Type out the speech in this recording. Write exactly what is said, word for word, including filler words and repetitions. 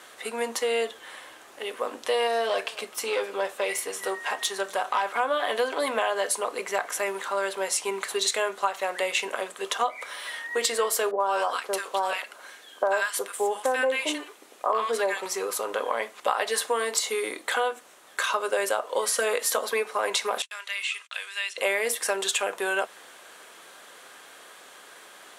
pigmented. I did one there, like you could see over my face there's little patches of that eye primer, and it doesn't really matter that it's not the exact same colour as my skin because we're just going to apply foundation over the top, which is also why I like to apply it first before foundation. I'm also going to conceal this one, don't worry. But I just wanted to kind of cover those up. Also, it stops me applying too much foundation over those areas because I'm just trying to build it up.